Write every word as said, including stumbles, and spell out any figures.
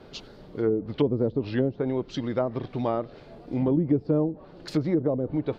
de todas estas regiões tenham a possibilidade de retomar uma ligação que fazia realmente muita